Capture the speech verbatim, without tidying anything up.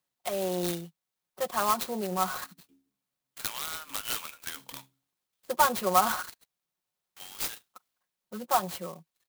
哎，在台湾出名吗？台湾蛮热门的这个活动。是棒球吗？不是。不是棒球。